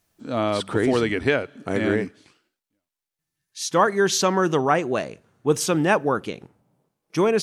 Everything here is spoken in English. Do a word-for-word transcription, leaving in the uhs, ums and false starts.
uh, before they get hit. I and agree. Start your summer the right way with some networking. Join us